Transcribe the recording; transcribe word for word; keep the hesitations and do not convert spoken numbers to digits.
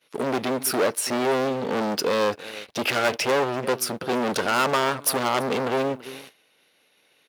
unbedingt zu erzählen und, äh, die Charaktere rüberzubringen und Drama zu haben im Ring.